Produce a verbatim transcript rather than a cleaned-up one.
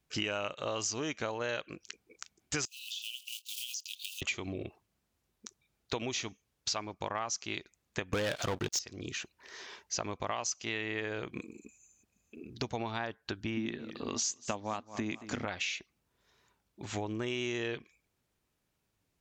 Я а, звик, але ти знаєш, чому? Тому що саме поразки тебе роблять сильнішим. Саме поразки допомагають тобі ставати кращим. Вони